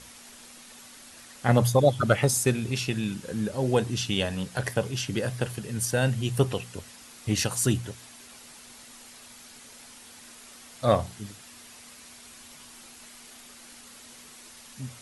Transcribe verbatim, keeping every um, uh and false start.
أنا بصراحة بحس الإشي ال- الأول إشي، يعني أكثر إشي بيأثر في الإنسان هي فطرته، هي شخصيته. آه